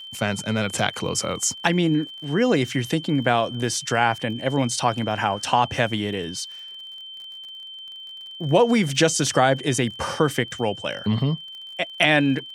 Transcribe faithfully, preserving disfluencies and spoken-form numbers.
defense, and then attack closeouts. I mean, really, if you're thinking about this draft and everyone's talking about how top-heavy it is, what we've just described is a perfect role player. Mm-hmm. And